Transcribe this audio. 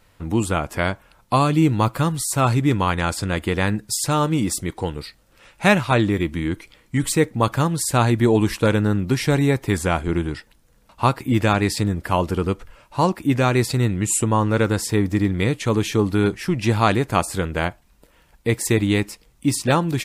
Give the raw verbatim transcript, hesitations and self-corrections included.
Bu zata, âli makam sahibi manasına gelen Sami ismi konur. Her halleri büyük, yüksek makam sahibi oluşlarının dışarıya tezahürüdür. Hak idaresinin kaldırılıp, halk idaresinin Müslümanlara da sevdirilmeye çalışıldığı şu cehalet asrında, ekseriyet, İslam dışı